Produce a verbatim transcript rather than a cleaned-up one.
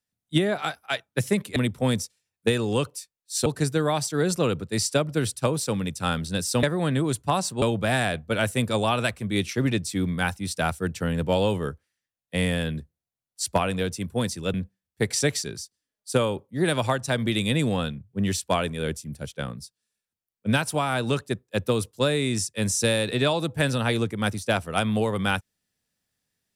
Yeah, I, I, I think how many points they looked so because their roster is loaded, but they stubbed their toe so many times, and it's so everyone knew it was possible so bad. But I think a lot of that can be attributed to Matthew Stafford turning the ball over and spotting the other team points. He led in pick sixes. So you're going to have a hard time beating anyone when you're spotting the other team touchdowns. And that's why I looked at, at those plays and said, it all depends on how you look at Matthew Stafford. I'm more of a Matthew